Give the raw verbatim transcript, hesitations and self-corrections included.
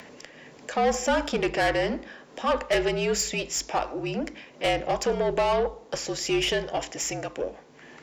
Khalsa Kindergarten, Park Avenue Suites Park Wing, and Automobile Association of the Singapore.